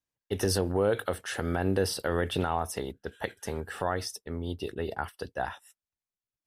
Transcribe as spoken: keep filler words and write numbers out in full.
It is a work of tremendous originality depicting Christ immediately after death.